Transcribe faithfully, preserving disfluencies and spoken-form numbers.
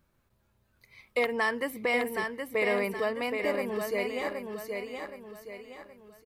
Hernández vence, pero eventualmente renunciaría, renunciaría, renunciaría, renunciaría.